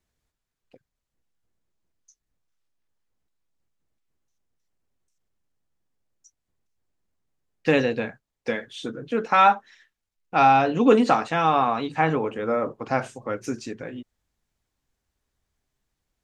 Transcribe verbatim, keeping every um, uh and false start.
对对对对，是的，就他啊、如果你长相一开始我觉得不太符合自己的。